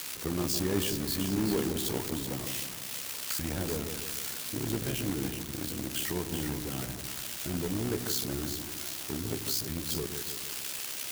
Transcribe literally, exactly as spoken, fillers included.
pronunciations, he knew what he was talking about. He had a, he was a visionary, he was an extraordinary guy. And the licks, man, the licks that he took,